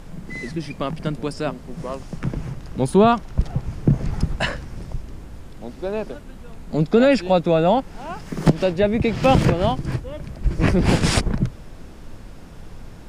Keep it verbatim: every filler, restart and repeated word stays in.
Est-ce que je suis pas un putain de poissard? Bonsoir. On te connaît toi. On te connaît je crois toi, non? On t'a déjà vu quelque part toi, non?